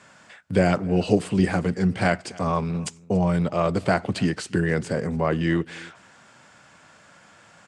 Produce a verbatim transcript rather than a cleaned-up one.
that will hopefully have an impact um, on uh, the faculty experience at N Y U.